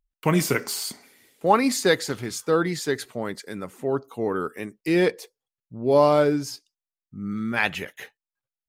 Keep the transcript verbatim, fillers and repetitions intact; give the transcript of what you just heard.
twenty-six. twenty-six of his thirty-six points in the fourth quarter, and it was magic.